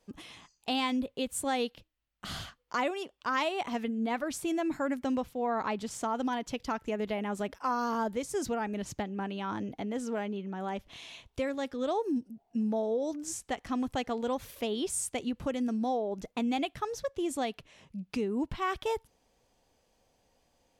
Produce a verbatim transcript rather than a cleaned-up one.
And it's like, I don't even, I have never seen them, heard of them before. I just saw them on a TikTok the other day and I was like, ah, this is what I'm going to spend money on. And this is what I need in my life. They're like little molds that come with like a little face that you put in the mold. And then it comes with these like goo packets.